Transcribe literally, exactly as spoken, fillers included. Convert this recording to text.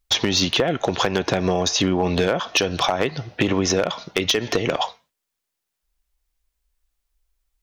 musicales comprennent notamment Stevie Wonder, John Prine, Bill Withers et James Taylor.